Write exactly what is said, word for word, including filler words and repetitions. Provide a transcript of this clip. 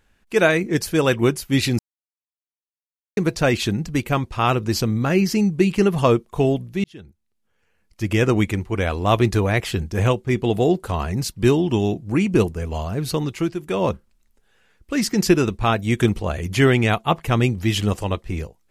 G'day, it's Phil Edwards, Vision. Invitation to become part of this amazing beacon of hope called Vision. Together we can put our love into action to help people of all kinds build or rebuild their lives on the truth of God. Please consider the part you can play during our upcoming Vision-a-thon appeal.